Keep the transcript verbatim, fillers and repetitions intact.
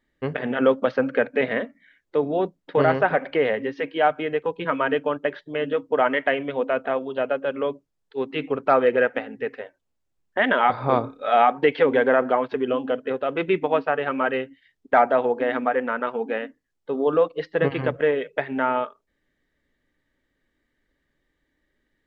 हम्म। पहनना लोग पसंद करते हैं, तो वो थोड़ा सा हम्म। हटके है। जैसे कि आप ये देखो कि हमारे कॉन्टेक्स्ट में जो पुराने टाइम में होता था, वो ज्यादातर लोग धोती कुर्ता वगैरह पहनते थे, है ना। आप हाँ। आप देखे होंगे, अगर आप गांव से बिलोंग करते हो तो अभी भी बहुत सारे हमारे दादा हो गए, हमारे नाना हो गए, तो वो लोग इस तरह के हम्म। कपड़े पहनना